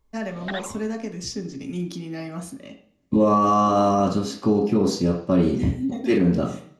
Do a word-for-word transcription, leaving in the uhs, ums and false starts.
あればもうそれだけで瞬時に人気になりますね。うわー、女子校教師、やっぱり、モテるんだ。